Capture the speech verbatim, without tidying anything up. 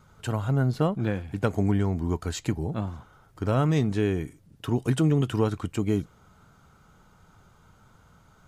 처럼 하면서 네. 일단 공군력을 무력화시키고 어. 그 다음에 이제 들어 일정 정도 들어와서 그쪽에